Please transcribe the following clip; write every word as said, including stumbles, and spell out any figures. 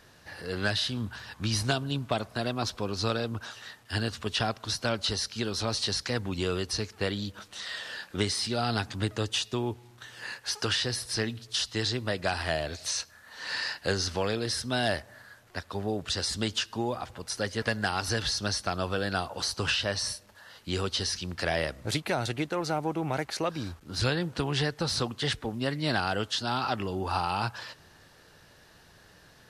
Naším významným partnerem a sponzorem hned v počátku stal Český rozhlas České Budějovice, který vysílá na kmitočtu sto šest celá čtyři megahertz. Zvolili jsme takovou přesmyčku a v podstatě ten název jsme stanovili na o sto šest Jihočeským krajem. Říká ředitel závodu Marek Slabý. Vzhledem k tomu, že je to soutěž poměrně náročná a dlouhá,